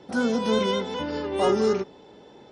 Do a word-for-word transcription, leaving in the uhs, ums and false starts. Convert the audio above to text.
alır